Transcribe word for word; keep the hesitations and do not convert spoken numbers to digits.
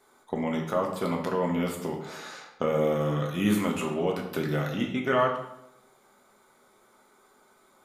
komunikacija na prvom mjestu e, između voditelja i igrača.